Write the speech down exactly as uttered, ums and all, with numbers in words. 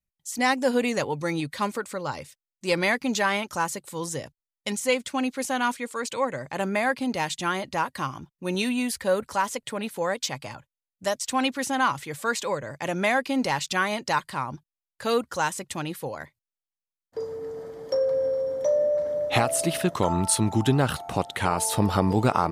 Snag the hoodie that will bring you comfort for life, the American Giant Classic Full Zip, and save twenty percent off your first order at american giant dot com when you use code classic twenty-four at checkout. That's twenty percent off your first order at american giant dot com. Code classic twenty-four. Herzlich willkommen zum Gute-Nacht-Podcast vom Hamburger Abendblatt.